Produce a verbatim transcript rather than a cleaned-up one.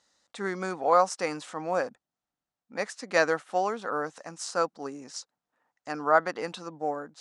to remove oil stains from wood. Mix together fuller's earth and soap leaves and rub it into the boards.